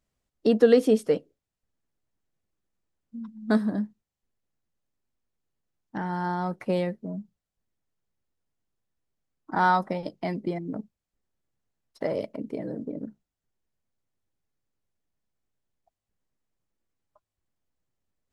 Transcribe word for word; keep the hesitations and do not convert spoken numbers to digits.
¿Y tú lo hiciste? Ajá. Ah, ok, ok. Ah, ok, entiendo. Sí, entiendo, entiendo.